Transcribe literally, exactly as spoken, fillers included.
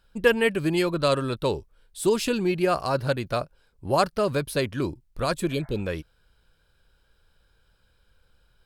Internet వినియోగదారులతో social media ఆధారిత వార్తా web సైట్లు ప్రాచుర్యం పొందాయి.